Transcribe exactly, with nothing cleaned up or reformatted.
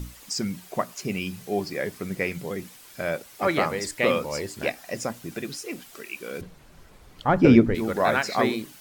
some quite tinny audio from the Game Boy. Uh, oh yeah, but it's Game but, Boy, isn't it? Yeah, exactly. But it was it was pretty good. I thought yeah, it was pretty good. Right. And actually,